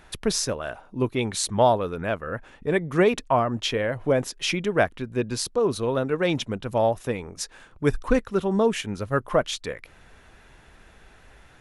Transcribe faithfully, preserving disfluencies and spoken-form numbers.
Priscilla, looking smaller than ever, in a great armchair whence she directed the disposal and arrangement of all things, with quick little motions of her crutch-stick.